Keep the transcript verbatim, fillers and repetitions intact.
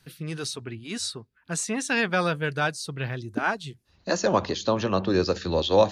definida sobre isso? A ciência revela a verdade sobre a realidade? Essa é uma questão de natureza filosófica